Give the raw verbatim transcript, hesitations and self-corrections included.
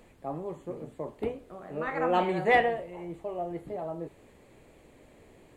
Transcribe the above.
Quand vous sortez, ouais, la misère, il faut la laisser à la maison.